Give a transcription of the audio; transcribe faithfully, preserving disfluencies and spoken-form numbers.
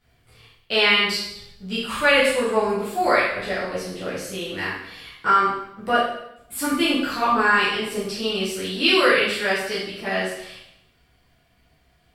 And the credits were rolling before it, which I always enjoy seeing that. Um, but something caught my eye instantaneously. You were interested because